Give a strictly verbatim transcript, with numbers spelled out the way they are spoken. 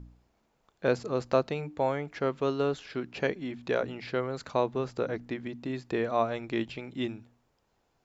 as A starting point travellers should check if their insurance covers the activities they are engaging in